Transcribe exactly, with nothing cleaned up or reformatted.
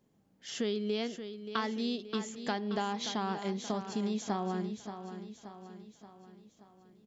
Shui Lian, Ali Iskandar Shah and Surtini Sarwan.